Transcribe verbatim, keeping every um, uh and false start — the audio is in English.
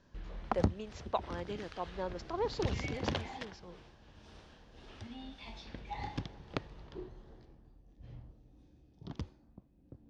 the minced pork ah, then the tom yum. The tom yum soup was damn spicy also.